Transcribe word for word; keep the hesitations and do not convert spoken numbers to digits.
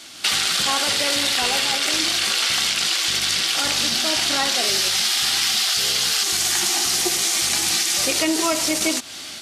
सादा तेल मसाला डाल देंगे और इसको फ्राई करेंगे। चिकन को अच्छे से